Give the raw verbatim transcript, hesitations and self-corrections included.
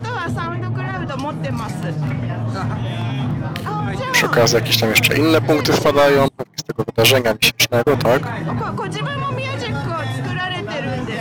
サウンドクラウド持ってます。Przy okazji jakieś tam jeszcze inne punkty wpadają z tego wydarzenia miesięcznego, tak?